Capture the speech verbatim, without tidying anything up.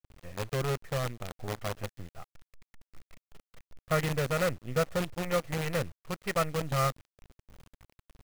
애도를 표한다고 밝혔습니다. 박인 대사는 이 같은 폭력 행위는 후티 반군 장악